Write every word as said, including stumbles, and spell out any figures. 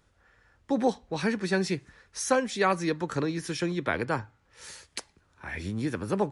不不，我还是不相信，三只鸭子也不可能一次生一百个蛋。哎，你怎么这么